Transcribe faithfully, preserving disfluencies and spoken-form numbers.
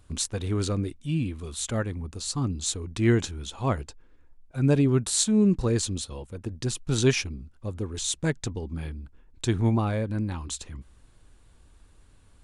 that he was on the eve of starting with the son so dear to his heart, and that he would soon place himself at the disposition of the respectable men to whom I had announced him.